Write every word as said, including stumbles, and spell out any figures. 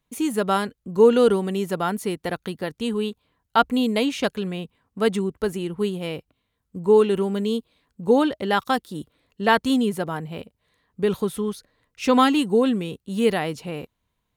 سی زبان گولو رومنی زبان سے ترقی کرتی ہوئی اپنی نئی شکل میں وجود پذیر ہوئی ہے گول رومنی گول علاقہ کی لاطینی زبان ہے بالخصوص شمالی گول میں یہ رائج ہے ۔